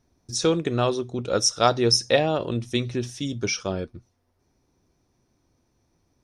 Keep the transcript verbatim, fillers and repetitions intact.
Position genauso gut als Radius "r" und Winkel "phi" beschreiben.